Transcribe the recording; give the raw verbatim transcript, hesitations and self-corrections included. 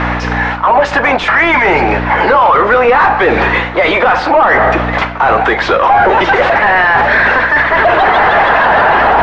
I must have been dreaming. No, it really happened. Yeah, you got smart. I don't think so.